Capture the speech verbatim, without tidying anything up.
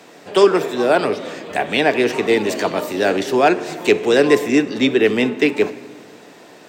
Todos los ciudadanos, también aquellos que tienen discapacidad visual, que puedan decidir libremente que